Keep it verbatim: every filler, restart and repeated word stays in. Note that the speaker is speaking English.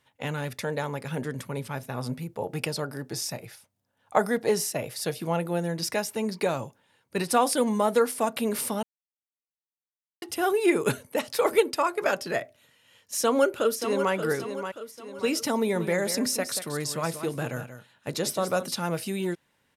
and I've turned down like one hundred twenty-five thousand people because our group is safe. Our group is safe. So if you want to go in there and discuss things, go. But it's also motherfucking fun to tell you. That's what we're going to talk about today. Someone posted Someone in my posted group, in my, please tell me your embarrassing, embarrassing sex stories so I feel better. better. I just I thought just about the time a few years